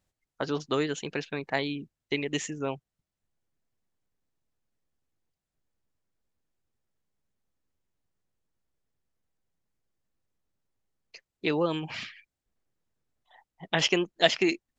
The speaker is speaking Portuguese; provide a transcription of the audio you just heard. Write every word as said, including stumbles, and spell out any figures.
fazer os dois, assim, pra experimentar e ter minha decisão. Eu amo. Acho que, acho que